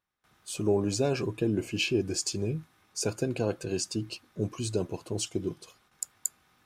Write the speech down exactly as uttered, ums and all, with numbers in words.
Selon l'usage auquel le fichier est destiné, certaines caractéristiques ont plus d'importance que d'autres.